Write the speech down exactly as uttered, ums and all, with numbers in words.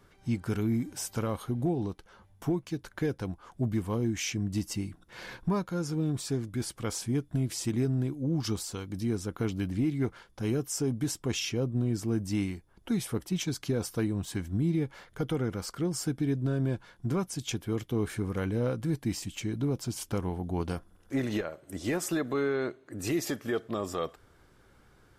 игры «Страх и голод», Pocket Cat'ом, убивающим детей. Мы оказываемся в беспросветной вселенной ужаса, где за каждой дверью таятся беспощадные злодеи, то есть фактически остаемся в мире, который раскрылся перед нами двадцать четвёртого февраля две тысячи двадцать второго года. Илья, если бы десять лет назад